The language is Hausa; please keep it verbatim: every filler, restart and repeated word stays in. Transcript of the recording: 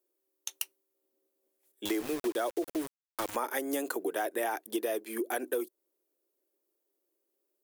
lemu guda uku amma an yanka guda ɗaya gida biyu an ɗauki